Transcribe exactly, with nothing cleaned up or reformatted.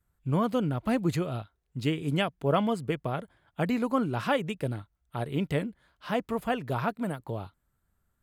ᱱᱚᱶᱟ ᱫᱚ ᱱᱟᱯᱟᱭ ᱵᱩᱡᱷᱟᱹᱜᱼᱟ ᱡᱮ ᱤᱧᱟᱹᱜ ᱯᱚᱨᱟᱢᱚᱥ ᱵᱮᱯᱟᱨ ᱟᱹᱰᱤ ᱞᱚᱜᱚᱱ ᱞᱟᱦᱟ ᱤᱫᱤᱜ ᱠᱟᱱᱟ ᱟᱨ ᱤᱧ ᱴᱷᱮᱱ ᱦᱟᱭᱼᱯᱨᱳᱯᱷᱟᱭᱤᱞ ᱜᱟᱦᱟᱠ ᱢᱮᱱᱟᱜ ᱠᱚᱣᱟ ᱾